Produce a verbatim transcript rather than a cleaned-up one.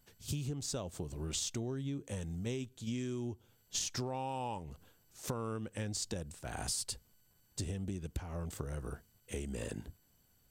He himself will restore you and make you strong, firm, and steadfast. To him be the power and forever. Amen.